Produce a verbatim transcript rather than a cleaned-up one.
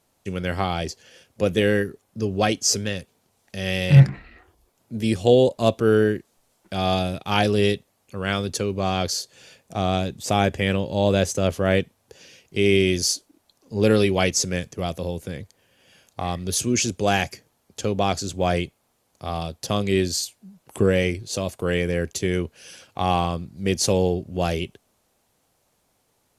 when they're highs, but they're the white cement, and the whole upper uh, eyelid around the toe box, uh, side panel, all that stuff, right, is literally white cement throughout the whole thing. Um, the swoosh is black, toe box is white, uh, tongue is gray, soft gray there too, um, midsole white.